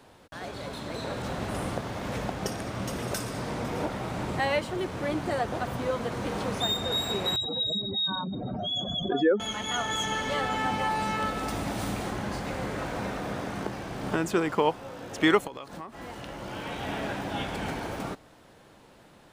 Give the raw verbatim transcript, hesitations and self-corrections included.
I actually printed a, a few of the pictures I took here. In, um, Did you? In my house. Yeah, in my house. That's really cool. It's beautiful though, huh?